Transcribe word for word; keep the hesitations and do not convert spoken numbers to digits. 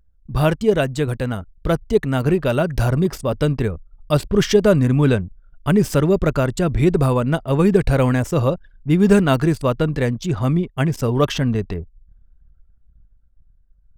भारतीय राज्यघटना प्रत्येक नागरिकाला धार्मिक स्वातंत्र्य, अस्पृश्यता निर्मूलन आणि सर्व प्रकारच्या भेदभावांना अवैध ठरवण्यासह विविध नागरी स्वातंत्र्यांची हमी आणि संरक्षण देते.